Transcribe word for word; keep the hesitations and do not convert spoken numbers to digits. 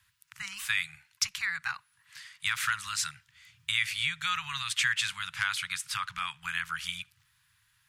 thing, thing to care about. Yeah, friends, listen. If you go to one of those churches where the pastor gets to talk about whatever he